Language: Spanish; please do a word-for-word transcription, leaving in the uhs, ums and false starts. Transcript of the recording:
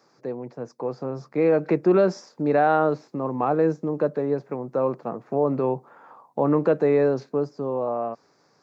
de muchas cosas que, que tú las mirabas normales, nunca te habías preguntado el trasfondo o nunca te habías puesto a